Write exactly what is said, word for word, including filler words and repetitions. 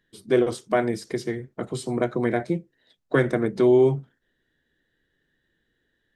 de los panes que se acostumbra a comer aquí. Cuéntame tú.